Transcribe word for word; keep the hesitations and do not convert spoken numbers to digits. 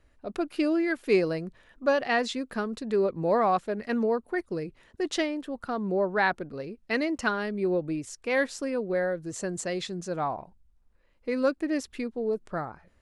A peculiar feeling, but as you come to do it more often and more quickly, the change will come more rapidly, and in time you will be scarcely aware of the sensations at all. He looked at his pupil with pride.